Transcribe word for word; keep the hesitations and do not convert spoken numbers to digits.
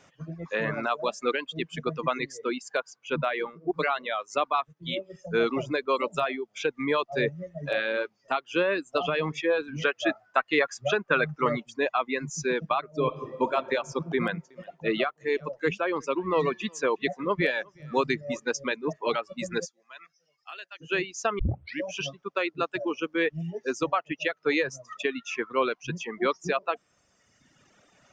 Na własnoręcznie przygotowanych stoiskach sprzedają ubrania, zabawki, różnego rodzaju przedmioty. Także zdarzają się rzeczy takie jak sprzęt elektroniczny, a więc bardzo bogaty asortyment. Jak podkreślają zarówno rodzice, opiekunowie młodych biznesmenów oraz bizneswomen, ale także i sami przyszli tutaj dlatego, żeby zobaczyć, jak to jest wcielić się w rolę przedsiębiorcy, a tak